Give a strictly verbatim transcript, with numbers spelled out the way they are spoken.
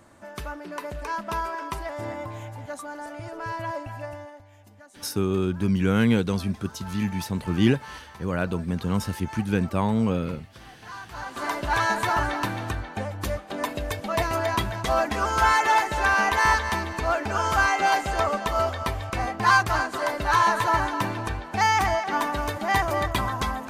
deux mille un, dans une petite ville du centre-ville. Et voilà, donc maintenant, ça fait plus de vingt ans. Euh...